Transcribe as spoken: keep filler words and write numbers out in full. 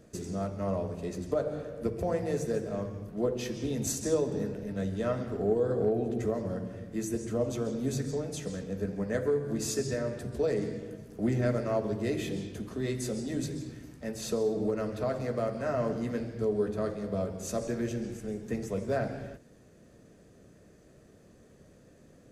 This is not, not all the cases, but the point is that um, what should be instilled in, in a young or old drummer is that drums are a musical instrument, and that whenever we sit down to play, we have an obligation to create some music. And so what I'm talking about now, even though we're talking about subdivisions and things like that,